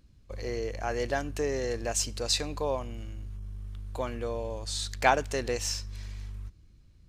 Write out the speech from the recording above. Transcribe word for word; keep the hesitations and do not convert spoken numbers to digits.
eh, adelante la situación con, con los cárteles